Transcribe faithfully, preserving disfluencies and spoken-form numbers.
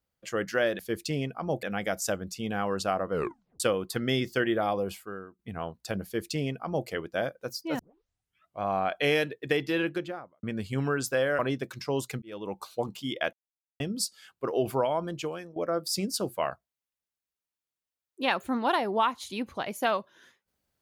Metroid Dread fifteen, I'm okay. And I got seventeen hours out of it. So to me, thirty dollars for, you know, ten to fifteen, I'm okay with that. That's, yeah. that's uh, and they did a good job. I mean, the humor is there. Funny, the controls can be a little clunky at times, but overall, I'm enjoying what I've seen so far. Yeah, from what I watched you play. So